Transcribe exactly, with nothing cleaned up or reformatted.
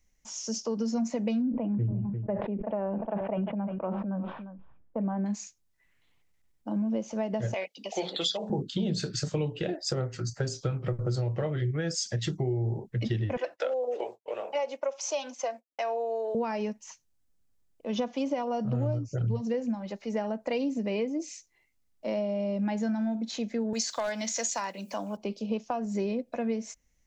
Os estudos vão ser bem intensos daqui para frente nas próximas semanas. Vamos ver se vai dar é, certo. Cortou só um pouquinho. Você, você falou o que é? Você está estudando para fazer uma prova de inglês? É tipo aquele... Prof... O... Ou não? É de proficiência. É o, o I E L T S. Eu já fiz ela duas, ah, duas vezes, não. Eu já fiz ela três vezes, é, mas eu não obtive o score necessário. Então, vou ter que refazer para ver se